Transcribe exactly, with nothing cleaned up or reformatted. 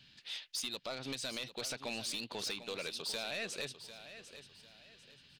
Si lo pagas mes a mes cuesta como cinco o seis dólares, o sea, es, es